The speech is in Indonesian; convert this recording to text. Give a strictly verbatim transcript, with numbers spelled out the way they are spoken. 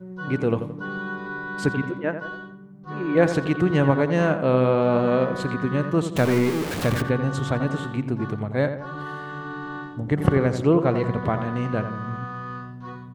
gitu loh. Segitunya. Iya segitunya, makanya uh, segitunya tuh cari cari kerjaan yang susahnya tuh segitu gitu. Makanya mungkin freelance dulu kali ya ke depannya nih, dan